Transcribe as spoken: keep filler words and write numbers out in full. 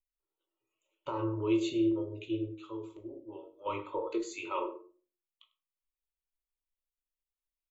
但每次夢見舅父和外婆的時候，